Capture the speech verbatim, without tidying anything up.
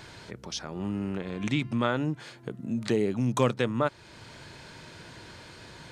eh, pues a un eh, Liebmann eh, de un corte más.